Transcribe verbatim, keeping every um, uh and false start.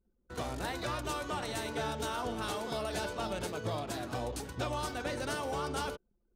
Fun ain't got no money, ain't got no home. All I got's loving in my crawdad hole. No one that pays and no one that